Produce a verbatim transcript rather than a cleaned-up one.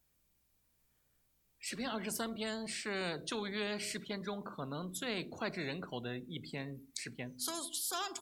诗篇二十三篇是旧约诗篇中可能最脍炙人口的一篇诗篇。So Psalm